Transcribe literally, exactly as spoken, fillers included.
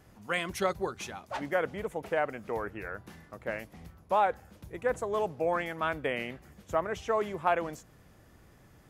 Ram Truck Workshop. We've got a beautiful cabinet door here, okay? But it gets a little boring and mundane, so I'm going to show you how to install